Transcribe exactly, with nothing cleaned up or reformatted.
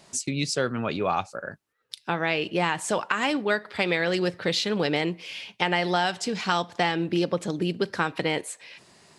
It's who you serve and what you offer. All right. Yeah. So I work primarily with Christian women, and I love to help them be able to lead with confidence,